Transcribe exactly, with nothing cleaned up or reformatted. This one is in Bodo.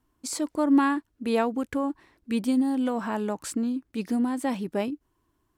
बिश्वकर्मा बेयावबोथ' बिदिनो लहा लक्सनि बिगोमा जाहैबाय।